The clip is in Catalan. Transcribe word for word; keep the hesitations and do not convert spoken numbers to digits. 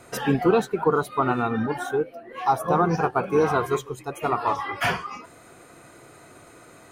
Les pintures que corresponen al mur sud estaven repartides als dos costats de la porta.